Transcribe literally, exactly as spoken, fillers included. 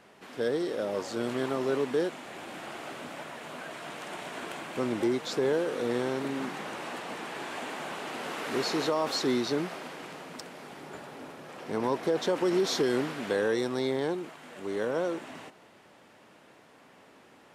Okay, I'll zoom in a little bit from the beach there, and this is off season. And we'll catch up with you soon. Barry and Leanne, we are out.